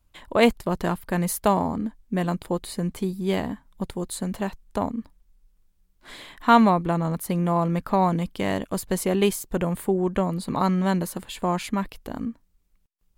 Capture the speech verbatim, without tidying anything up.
och ett var till Afghanistan mellan tjugohundratio och tjugotretton. Han var bland annat signalmekaniker och specialist på de fordon som användes av Försvarsmakten.